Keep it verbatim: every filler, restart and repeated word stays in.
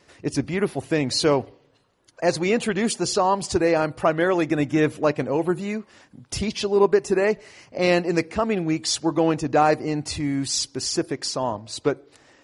It's a beautiful thing. So as we introduce the Psalms today, I'm primarily going to give like an overview, teach a little bit today. And in the coming weeks, we're going to dive into specific Psalms. But